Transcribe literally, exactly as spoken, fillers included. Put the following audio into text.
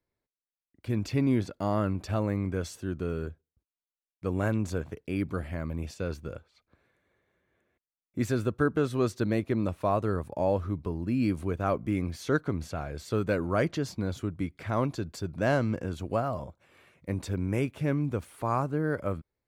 continues on telling this through the the lens of Abraham, and he says this. He says, the purpose was to make him the father of all who believe without being circumcised, so that righteousness would be counted to them as well, and to make him the father of